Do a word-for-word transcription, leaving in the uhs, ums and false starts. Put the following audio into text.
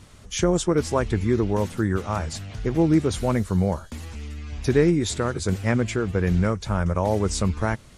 Show us what it's like to view the world through your eyes, it will leave us wanting for more. Today you start as an amateur, but in no time at all with some practice.